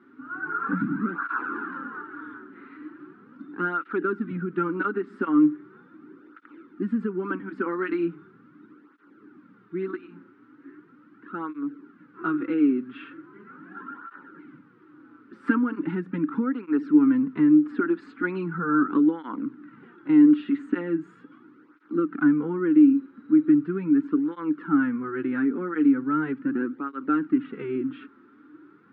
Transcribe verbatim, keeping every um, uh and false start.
Uh, for those of you who don't know this song, this is a woman who's already really come of age. Someone has been courting this woman and sort of stringing her along. And she says, look, I'm already, we've been doing this a long time already. I already arrived at a balabatish age.